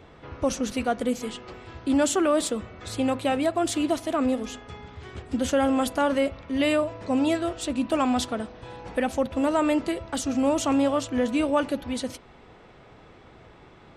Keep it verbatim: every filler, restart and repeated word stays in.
por sus cicatrices. Y no solo eso, sino que había conseguido hacer amigos. Dos horas más tarde, Leo, con miedo, se quitó la máscara, pero afortunadamente a sus nuevos amigos les dio igual que tuviese